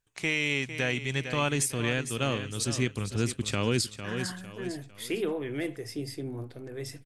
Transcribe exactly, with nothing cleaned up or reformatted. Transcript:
que de ahí viene toda la historia del Dorado. No sé si de pronto has escuchado eso. Ah, sí, obviamente, sí, sí, un montón de veces.